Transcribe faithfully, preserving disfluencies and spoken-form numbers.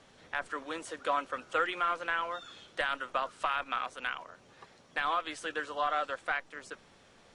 after winds had gone from thirty miles an hour down to about five miles an hour. Now obviously there's a lot of other factors that